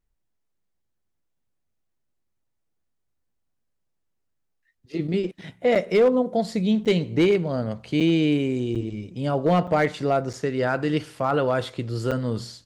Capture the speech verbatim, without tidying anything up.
De mi- É, eu não consegui entender, mano, que em alguma parte lá do seriado ele fala, eu acho que dos anos